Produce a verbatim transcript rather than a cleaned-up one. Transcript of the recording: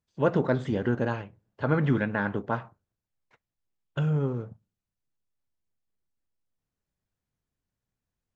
วัตถุกันเสียด้วยก็ได้ทำให้มันอยู่นานๆถูกปะเออ